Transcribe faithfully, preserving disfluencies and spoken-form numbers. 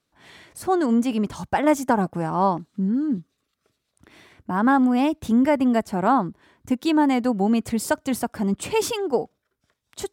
손 움직임이 더 빨라지더라고요. 음. 마마무의 딩가딩가처럼 듣기만 해도 몸이 들썩들썩하는 최신곡 추,